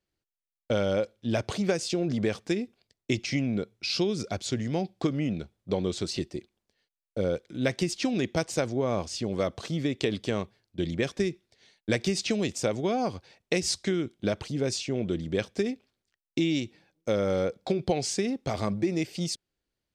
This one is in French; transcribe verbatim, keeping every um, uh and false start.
euh, la privation de liberté est une chose absolument commune dans nos sociétés. Euh, la question n'est pas de savoir si on va priver quelqu'un de liberté. La question est de savoir, est-ce que la privation de liberté est euh, compensée par un bénéfice